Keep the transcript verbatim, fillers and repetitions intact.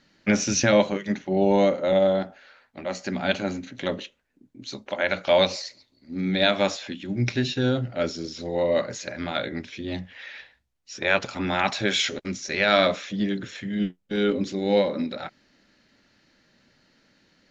Und es ist ja auch irgendwo, äh, und aus dem Alter sind wir, glaube ich, so beide raus, mehr was für Jugendliche. Also so ist ja immer irgendwie sehr dramatisch und sehr viel Gefühl und so. Und